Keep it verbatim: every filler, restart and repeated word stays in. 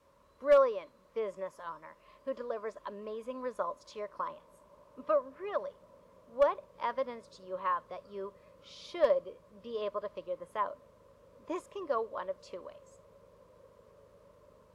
brilliant business owner who delivers amazing results to your clients. But really, what evidence do you have that you should be able to figure this out? This can go one of two ways.